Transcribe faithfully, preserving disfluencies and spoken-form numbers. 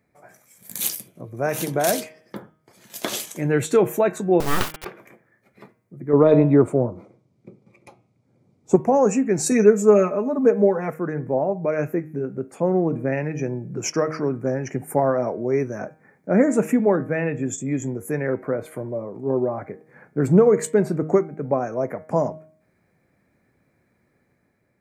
of the vacuum bag. And they're still flexible enough to go right into your form. So Paul, as you can see, there's a, a little bit more effort involved, but I think the, the tonal advantage and the structural advantage can far outweigh that. Now here's a few more advantages to using the thin air press from a Roar Rocket. There's no expensive equipment to buy, like a pump.